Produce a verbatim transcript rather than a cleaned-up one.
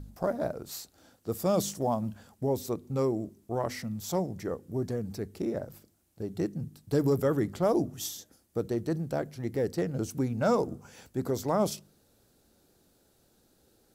prayers. The first one was that no Russian soldier would enter Kiev. They didn't. They were very close, but they didn't actually get in, as we know, because last